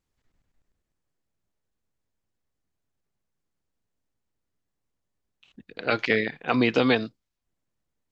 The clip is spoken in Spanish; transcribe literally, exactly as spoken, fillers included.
Ok, a mí también.